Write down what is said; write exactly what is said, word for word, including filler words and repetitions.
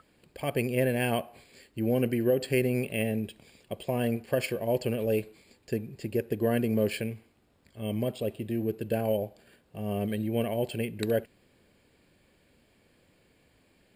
popping in and out. You want to be rotating and applying pressure alternately to, to get the grinding motion, uh, much like you do with the dowel, um, and you want to alternate direct.